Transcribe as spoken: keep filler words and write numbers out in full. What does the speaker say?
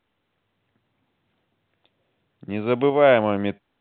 незабываемая